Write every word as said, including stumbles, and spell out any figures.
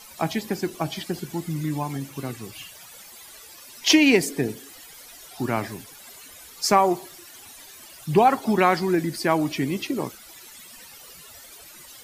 Aceștia se, aceștia se pot numi oameni curajoși. Ce este curajul? Sau doar curajul le lipsea ucenicilor?